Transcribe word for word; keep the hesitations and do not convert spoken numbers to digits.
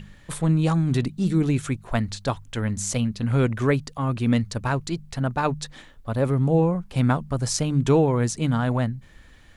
When young did eagerly frequent doctor and saint, and heard great argument about it and about, but evermore came out by the same door as in I went.